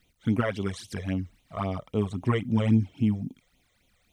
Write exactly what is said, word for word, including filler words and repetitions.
congratulations to him. Uh, it was a great win. He